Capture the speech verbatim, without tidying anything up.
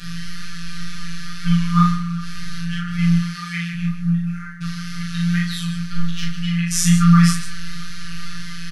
Receita mais